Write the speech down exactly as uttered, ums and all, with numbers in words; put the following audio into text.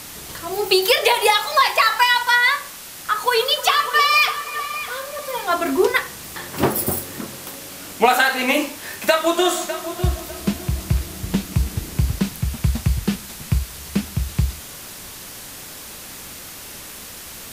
Kamu pikir jadi aku nggak capek apa? Aku ini capek. Kamu tuh yang nggak berguna. Mulai saat ini kita putus. Kita putus.